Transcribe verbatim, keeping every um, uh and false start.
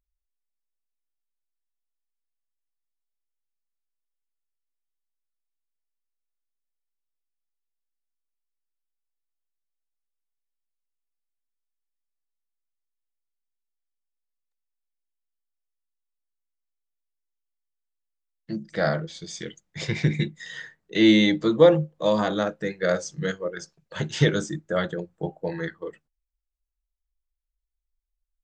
Claro, eso es cierto. Y pues bueno, ojalá tengas mejores compañeros y te vaya un poco mejor.